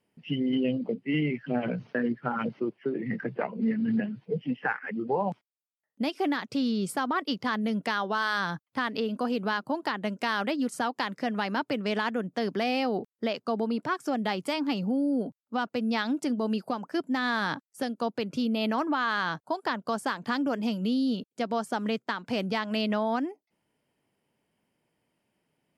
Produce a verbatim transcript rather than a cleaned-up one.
ที่ยังก็ที่ค่าใช้ค่าสุดซื้อให้เขาเจ้าเนี่ยมันน่ะสิสาอยู่บ่ในขณะที่ชาวบ้านอีกท่านหนึ่งกล่าวว่าท่านเองก็เห็นว่าโครงการดังกล่าวได้หยุดเซาการเคลื่อนไหวมาเป็นเวลาดนเติบแล้วและก็บ่มีภาคส่วนใดแจ้งให้ฮู้ว่าเป็นหยังจึงบ่มีความคืบหน้าซึ่งก็เป็นที่แน่นอนว่าโครงการก่อสร้างทางด่วนแห่งนี้จะบ่สำเร็จตามแผนอย่างแน่นอน